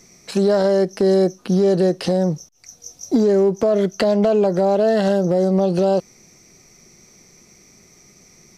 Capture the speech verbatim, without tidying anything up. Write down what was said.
यह है कि ये देखें, ये ऊपर कैंडल लगा रहे हैं भाई मद्रास